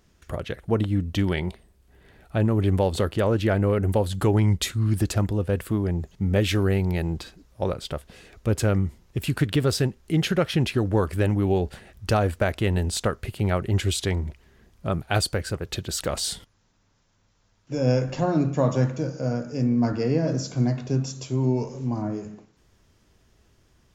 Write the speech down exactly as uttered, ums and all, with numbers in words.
project? What are you doing? I know it involves archaeology. I know it involves going to the Temple of Edfu and measuring and all that stuff. But um, if you could give us an introduction to your work, then we will dive back in and start picking out interesting um, aspects of it to discuss. The current project uh, in Mageia is connected to my